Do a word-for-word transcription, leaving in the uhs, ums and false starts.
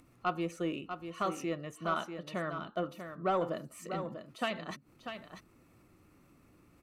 Obviously, Obviously halcyon is halcyon not a term is not of term relevance, of relevance in China. In China.